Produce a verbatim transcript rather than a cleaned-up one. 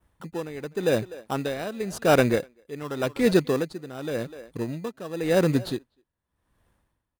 போன இடத்துல அந்த ஏர்லைன்ஸ்காரங்க என்னோட லக்கேஜ தொலைச்சதுனால ரொம்ப கவலையா இருந்துச்சு.